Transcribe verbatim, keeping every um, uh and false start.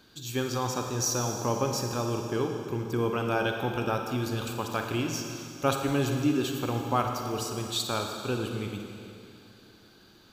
Desviamos a nossa atenção para o Banco Central Europeu, que prometeu abrandar a compra de ativos em resposta à crise, para as primeiras medidas que farão parte do Orçamento de Estado para dois mil e vinte.